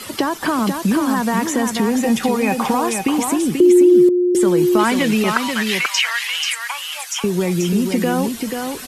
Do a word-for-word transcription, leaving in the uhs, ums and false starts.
dot com. You have access to inventory across B C. Easily find a vehicle where you need to go